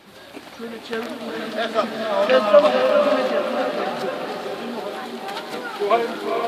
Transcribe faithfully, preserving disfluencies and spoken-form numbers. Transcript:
Şöyle çevirdim. Kestim.